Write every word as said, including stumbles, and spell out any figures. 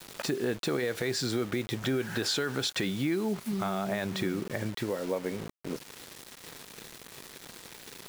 to, uh, till we have faces would be to do a disservice to you uh, and to and to our loving